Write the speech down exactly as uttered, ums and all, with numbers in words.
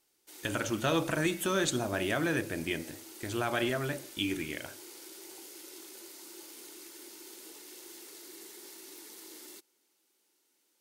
El resultado predicho es la variable dependiente, que es la variable y.